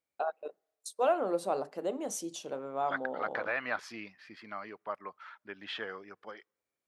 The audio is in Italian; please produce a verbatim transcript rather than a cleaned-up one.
A scuola non lo so, all'accademia sì, ce L'ac l'avevamo. l'accademia sì, sì, sì, no, io parlo del liceo, io poi